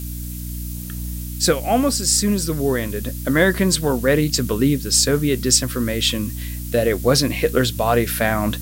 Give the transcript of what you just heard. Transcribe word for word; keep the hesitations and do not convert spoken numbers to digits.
So almost as soon as the war ended, Americans were ready to believe the Soviet disinformation that it wasn't Hitler's body found